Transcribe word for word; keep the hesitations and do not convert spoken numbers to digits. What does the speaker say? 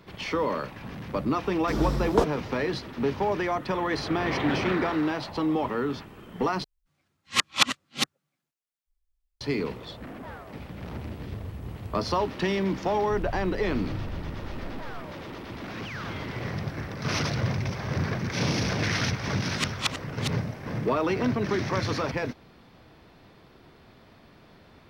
Sure, but nothing like what they would have faced before the artillery smashed machine gun nests and mortars, blasted heels. Assault team forward and in. While the infantry presses ahead